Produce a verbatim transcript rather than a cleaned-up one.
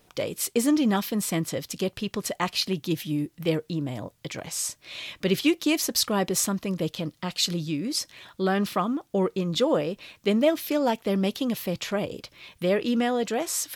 updates isn't enough incentive to get people to actually give you their email address. But if you give subscribers something they can actually use, learn from, or enjoy, then they'll feel like they're making a fair trade. Their email address